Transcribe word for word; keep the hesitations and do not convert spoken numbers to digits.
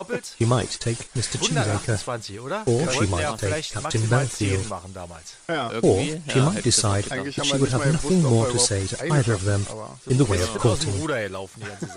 She might take Mister Cheeseacre, or she might take Captain Belfield, or she might decide that she would have nothing more to say to either of them in the way of courting.